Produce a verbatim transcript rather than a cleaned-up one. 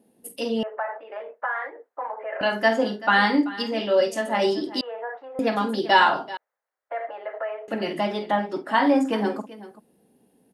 Eh, partir el pan, como que rasgas el pan y se lo echas ahí y eso aquí se llama migao. También le puedes poner galletas ducales que son como